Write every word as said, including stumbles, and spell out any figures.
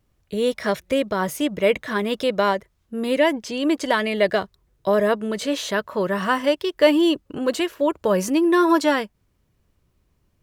एक हफ्ते बासी ब्रेड खाने के बाद मेरा जी मिचलाने लगा और अब मुझे शक हो रहा है कि कहीं मुझे फूड पॉइज़निंग न हो जाए।